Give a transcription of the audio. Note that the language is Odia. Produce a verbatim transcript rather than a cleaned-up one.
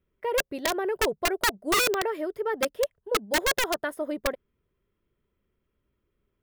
ବେକାରେ ପିଲାମାନଙ୍କ ଉପରକୁ ଗୁଳିମାଡ଼ ହେଉଥିବା ଦେଖି ମୁଁ ବହୁତ ହତାଶ ହୋଇପଡ଼େ।